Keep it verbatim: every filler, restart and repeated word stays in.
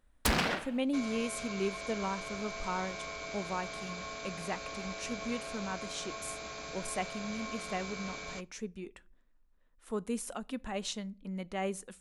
For many years he lived the life of a pirate or Viking, exacting tribute from other ships or sacking them if they would not pay tribute. For this occupation in the days of